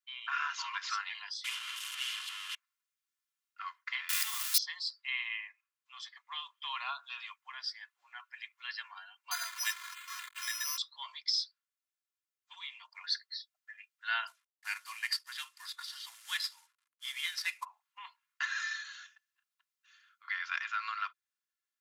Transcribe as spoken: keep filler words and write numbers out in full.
en ah, toda esa relación. Okay. Entonces, eh, no sé qué productora le dio por hacer una película llamada Madame Web, de los cómics. Uy, no, pero es que es una película, perdón la expresión, pero es que eso es un hueso y bien seco. Ok, esa, esa no la